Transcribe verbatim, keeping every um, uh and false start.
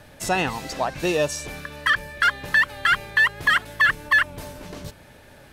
sounds like this.